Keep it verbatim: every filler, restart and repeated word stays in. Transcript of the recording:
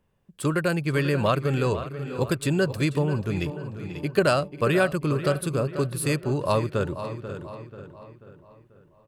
చూడటానికి వెళ్ళే మార్గంలో ఒక చిన్న ద్వీపం ఉంటుంది, ఇక్కడ పర్యాటకులు తరచుగా కొద్దిసేపు ఆగుతారు.